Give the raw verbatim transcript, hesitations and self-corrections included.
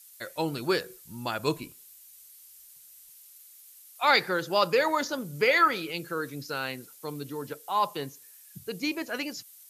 only with MyBookie. All right, Curtis, while there were some very encouraging signs from the Georgia offense, the defense, I think it's